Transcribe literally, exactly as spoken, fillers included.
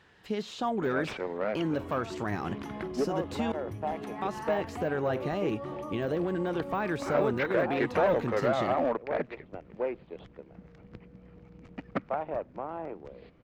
his shoulders in the first round. So the two prospects that are like, hey, you know, they win another fight or so, and they're going to be in title contention. I want to patch him. Wait just a minute. If I had my way,